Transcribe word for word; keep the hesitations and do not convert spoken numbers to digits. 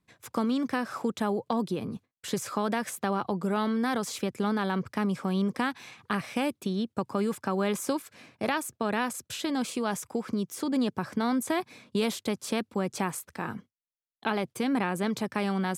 W kominkach huczał ogień, przy schodach stała ogromna, rozświetlona lampkami choinka, a Hetty, pokojówka Wellsów, raz po raz przynosiła z kuchni cudnie pachnące, jeszcze ciepłe ciastka. Ale tym razem czekają nas